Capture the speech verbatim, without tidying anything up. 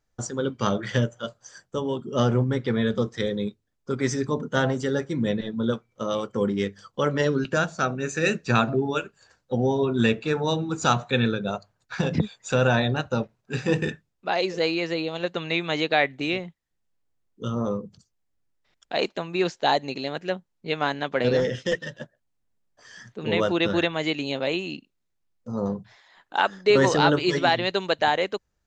से मतलब भाग गया था। तो वो रूम में कैमरे तो थे नहीं, तो किसी को पता नहीं चला कि मैंने मतलब अ, तोड़ी है। और मैं उल्टा सामने से झाड़ू और वो लेके वो साफ करने लगा। सर आए ना तब। भाई सही है सही है, मतलब तुमने भी मजे काट दिए। हाँ। भाई तुम भी उस्ताद निकले, मतलब ये मानना अरे। पड़ेगा। वो तुमने भी बात पूरे तो है। पूरे मजे लिए हैं भाई। हाँ। अब तो देखो, ऐसे अब मतलब इस कोई। बारे में तुम बता रहे तो